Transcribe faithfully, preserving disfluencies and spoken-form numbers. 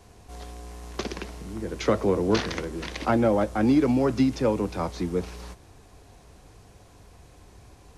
You got a truckload of work ahead of you. I know. I, I need a more detailed autopsy with